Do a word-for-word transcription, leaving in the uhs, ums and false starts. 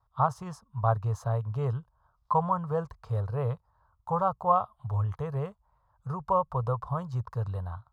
ᱟᱥᱤᱥ ᱵᱟᱨᱜᱮᱥᱟᱭ ᱜᱮᱞ ᱠᱚᱢᱚᱱᱳᱭᱮᱞᱛᱷ ᱠᱷᱮᱞ ᱨᱮ ᱠᱚᱲᱟ ᱠᱚᱣᱟᱜ ᱵᱷᱳᱞᱴᱮ ᱨᱮ ᱨᱩᱯᱟᱹ ᱯᱚᱫᱚᱠ ᱦᱚᱸᱭ ᱡᱤᱛᱠᱟᱹᱨ ᱞᱮᱱᱟ ᱾